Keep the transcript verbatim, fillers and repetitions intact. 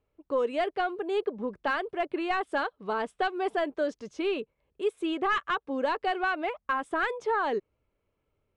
Courier कंपनीक भुगतान प्रक्रियासँ वास्तवमे सन्तुष्ट छी। ई सीधा आ पूरा करबामे आसान छल।